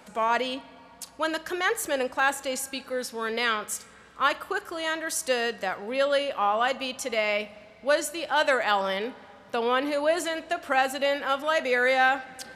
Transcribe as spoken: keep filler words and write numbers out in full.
body. When the commencement and class day speakers were announced, I quickly understood that really all I'd be today was the other Ellen, the one who isn't the president of Liberia,